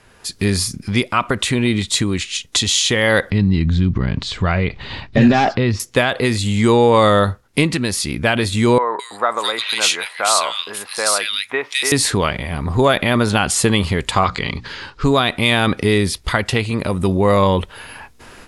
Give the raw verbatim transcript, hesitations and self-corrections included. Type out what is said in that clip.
is the opportunity to to share in the exuberance, right? And yes. that is that is your intimacy. That is your revelation of yourself, is to say, like, this is who I am. Who I am is not sitting here talking. Who I am is partaking of the world